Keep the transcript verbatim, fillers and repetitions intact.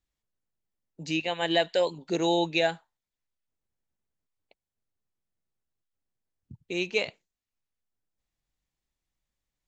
जी का मतलब तो ग्रो हो गया। ठीक है।